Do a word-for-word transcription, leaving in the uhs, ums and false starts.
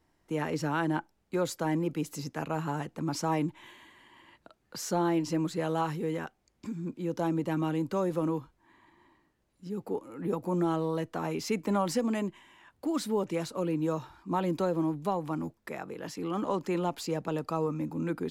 Ja isä aina jostain nipisti sitä rahaa, että mä sain, sain semmoisia lahjoja, jotain mitä mä olin toivonut, joku, joku nalle. Tai sitten oli semmoinen, kuusivuotias olin jo, mä olin toivonut vauvanukkea vielä. Silloin oltiin lapsia paljon kauemmin kuin nykyisin.